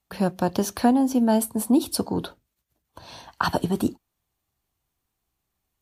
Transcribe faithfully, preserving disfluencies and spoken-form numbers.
Körper, das können sie meistens nicht so gut. Aber über die